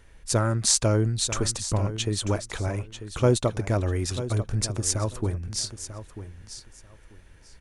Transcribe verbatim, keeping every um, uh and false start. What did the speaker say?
Sand, stones, Sand, twisted stones, branches, wet clay, branches, closed up the galleries as open to the south winds.